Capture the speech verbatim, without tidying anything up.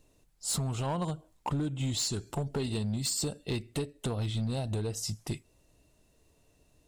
Son gendre, Claudius Pompeianus, était originaire de la cité.